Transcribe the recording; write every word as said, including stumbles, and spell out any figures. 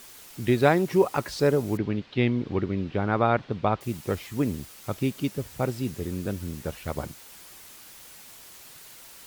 ڈیزائن چھُ اکثر وُڑوٕنۍ کیمۍ، وُڑوٕنۍ جاناوار تہٕ باقی دۄشوٕنی حقیقی تہٕ فرضی درندن ہُنٛد درشاوان۔